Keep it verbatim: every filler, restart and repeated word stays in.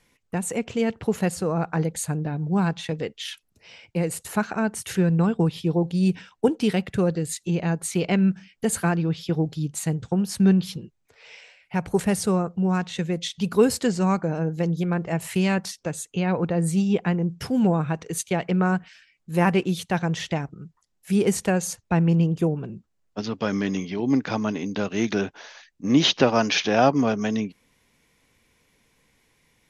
Das erklärt Professor Alexander Muhacevic. Er ist Facharzt für Neurochirurgie und Direktor des E R C M, des Radiochirurgiezentrums München. Herr Professor Muhacevic, die größte Sorge, wenn jemand erfährt, dass er oder sie einen Tumor hat, ist ja immer, werde ich daran sterben? Wie ist das bei Meningiomen? Also bei Meningiomen kann man in der Regel nicht daran sterben, weil Meningiomen